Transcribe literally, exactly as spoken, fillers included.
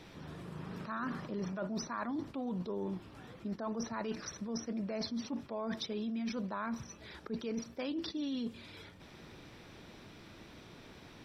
tá? Eles bagunçaram tudo. Então eu gostaria que você me desse um suporte aí, me ajudasse, porque eles têm que